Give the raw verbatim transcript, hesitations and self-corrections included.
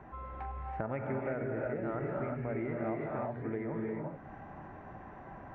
செம க்யூட்டாக இருந்துச்சு. ஆன் ஸ்க்ரீன் மாதிரியே ஆஃப் ஸ்க்ரீன்லேயும்